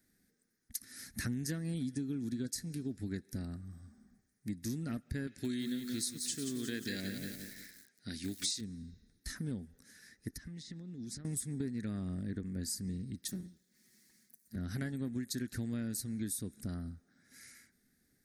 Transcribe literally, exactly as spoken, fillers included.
당장의 이득을 우리가 챙기고 보겠다. 눈앞에 보이는 그 소출에 대한 욕심, 탐욕, 탐심은 우상숭배니라 이런 말씀이 있죠. 하나님과 물질을 겸하여 섬길 수 없다.